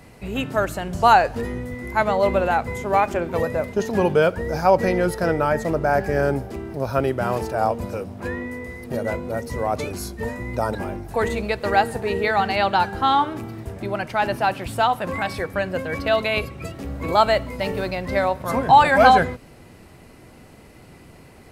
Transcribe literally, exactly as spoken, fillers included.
a heat person, but having a little bit of that sriracha to go with it. Just a little bit. The jalapeno's kind of nice on the back end. The honey balanced out. The, yeah, that, that sriracha's dynamite. Of course, you can get the recipe here on A L dot com. If you want to try this out yourself, impress your friends at their tailgate. We love it. Thank you again, Terrell, for Sorry, all your pleasure. help.